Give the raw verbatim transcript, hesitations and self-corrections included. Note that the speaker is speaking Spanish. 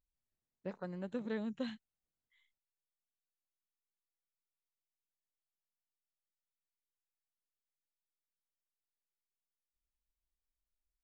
Respondiendo a tu pregunta,